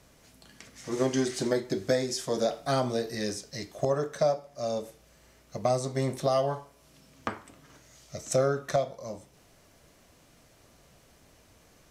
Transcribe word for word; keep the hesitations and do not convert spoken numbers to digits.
What we're going to do is to make the base for the omelet is a quarter cup of garbanzo bean flour, a third cup of